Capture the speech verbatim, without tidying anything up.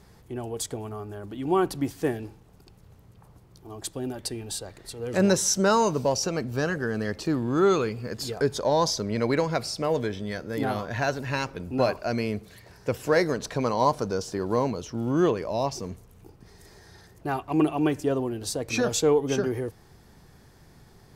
you know, what's going on there. But you want it to be thin. And I'll explain that to you in a second. So there's and one. The smell of the balsamic vinegar in there too, really, it's yeah. it's awesome. You know, we don't have smell-o-vision yet. You no. know, it hasn't happened. No. But I mean, the fragrance coming off of this, the aroma is really awesome. Now I'm gonna I'll make the other one in a second. Sure. I'll show you what we're gonna sure. do here.